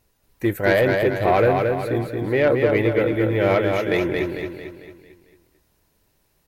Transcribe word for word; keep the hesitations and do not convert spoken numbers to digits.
Die freien Vokale sind mehr oder weniger linear schlänglich.